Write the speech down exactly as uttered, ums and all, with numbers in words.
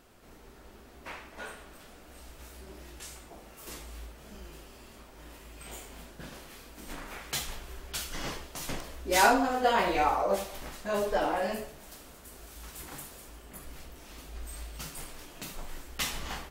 Jauhataan jauhot. Otan.